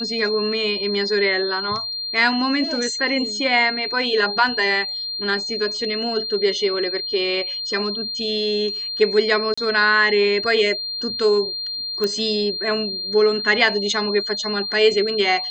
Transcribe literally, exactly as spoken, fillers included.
musica con me e mia sorella, no? È un momento Eh per stare sì. insieme, poi la banda è una situazione molto piacevole perché siamo tutti che vogliamo suonare, poi è tutto così, è un volontariato diciamo che facciamo al paese, quindi è